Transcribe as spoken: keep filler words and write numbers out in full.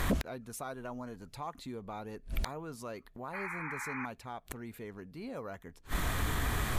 I decided I wanted to talk to you about it. I was like, why isn't this in my top three favorite Dio records?